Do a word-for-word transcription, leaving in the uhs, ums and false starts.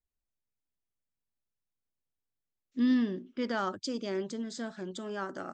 嗯，对的，这一点真的是很重要的。